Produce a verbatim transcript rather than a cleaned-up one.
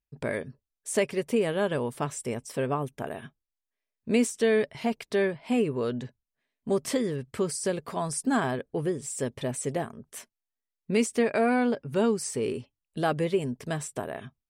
sekreterare och fastighetsförvaltare. mister Hector Haywood, motivpusselkonstnär och vicepresident. mister Earl Vosey, labyrintmästare.